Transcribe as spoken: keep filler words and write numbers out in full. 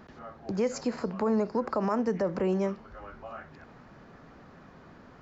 детский футбольный клуб команды добрыня